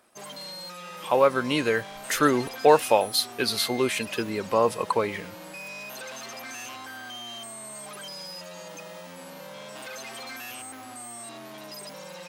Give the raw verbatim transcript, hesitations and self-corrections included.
However, neither true or false is a solution to the above equation.